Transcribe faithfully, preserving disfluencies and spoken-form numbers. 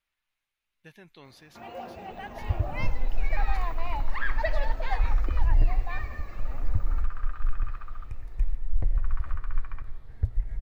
Desde entonces,